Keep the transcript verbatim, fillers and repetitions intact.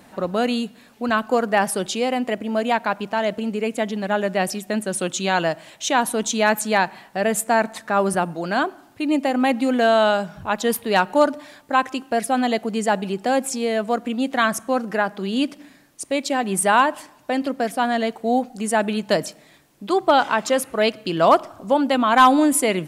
aprobării un acord de asociere între Primăria Capitalei prin Direcția Generală de Asistență Socială și Asociația Restart Cauza Bună. Prin intermediul uh, acestui acord, practic, persoanele cu dizabilități vor primi transport gratuit, specializat pentru persoanele cu dizabilități. După acest proiect pilot, vom demara un serviciu